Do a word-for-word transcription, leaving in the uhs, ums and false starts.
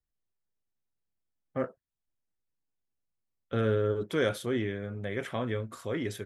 而呃，对啊，所以哪个场景可以随